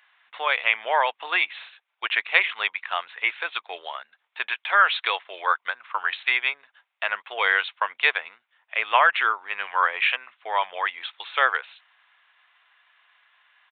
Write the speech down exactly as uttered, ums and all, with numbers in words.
Employ a moral police, which occasionally becomes a physical one, to deter skillful workmen from receiving and employers from giving a larger remuneration for a more useful service.